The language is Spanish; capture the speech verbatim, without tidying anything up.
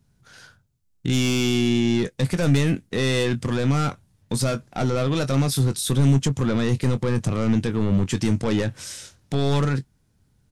Y es que también eh, el problema, o sea, a lo largo de la trama su- surge mucho problema y es que no pueden estar realmente como mucho tiempo allá por